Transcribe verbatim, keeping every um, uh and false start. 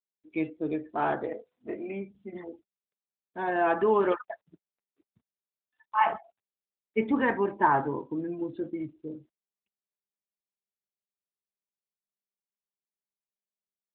scherzo che fate, bellissimo. Eh, adoro. Ah, e tu che hai portato come muso fisso?